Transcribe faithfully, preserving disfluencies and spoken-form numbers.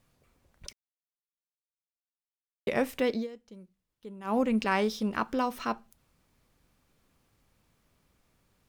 Je öfter ihr den, genau den gleichen Ablauf habt,